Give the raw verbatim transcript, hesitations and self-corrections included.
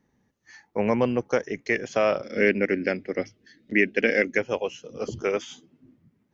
Уҥа муннукка икки саа өйөннөрүллэн турар, биирдэрэ эргэ соҕус ыскыас